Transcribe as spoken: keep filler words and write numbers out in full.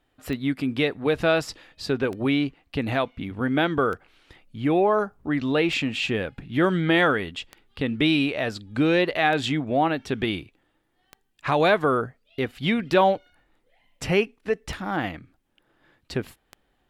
that you can get with us so that we can help you. Remember, your relationship, your marriage can be as good as you want it to be. However, if you don't take the time to